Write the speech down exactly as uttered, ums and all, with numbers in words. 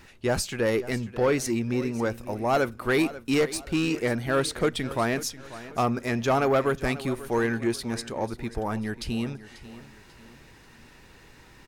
yesterday, yesterday in Boise, in meeting Boise, with a lot of great E X P and Harris coaching clients. Um, and Jonna Weber, thank you for introducing us to all the people on your team.